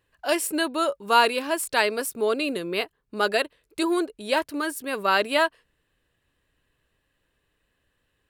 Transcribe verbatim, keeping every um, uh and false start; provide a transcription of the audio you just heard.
ٲسۍ نہٕ بہٕ واریاہس ٹایمس مونُے نہٕ مےٚ مگر تُہُنٛد یتھ منٛز مےٚ واریاہ۔